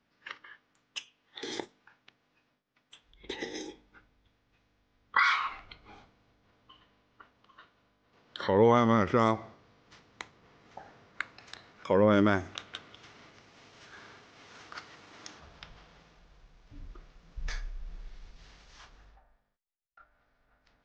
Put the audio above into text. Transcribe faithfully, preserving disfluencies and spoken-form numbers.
烤肉外卖是啊，烤肉外卖。